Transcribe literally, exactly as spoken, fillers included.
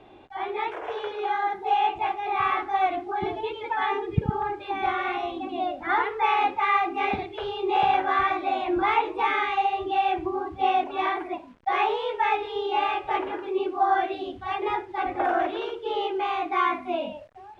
पनडुब्बियों से टकराकर पुलकित पंख टूट जाएंगे, हम बहता जल पीने वाले मर जाएंगे भूखे प्यासे। कहीं बनी है कटुकनी बोरी कनक कटोरी की मैदा से।